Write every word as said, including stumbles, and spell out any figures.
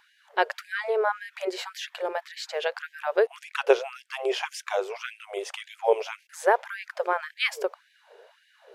Aktualnie mamy pięćdziesiąt trzy kilometry ścieżek rowerowych. Mówi Katarzyna Daniszewska z Urzędu Miejskiego w Łomży. Zaprojektowane jest to